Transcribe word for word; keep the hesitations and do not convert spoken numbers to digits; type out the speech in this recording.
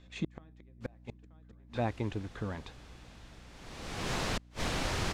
She tried to get back into, back into the current.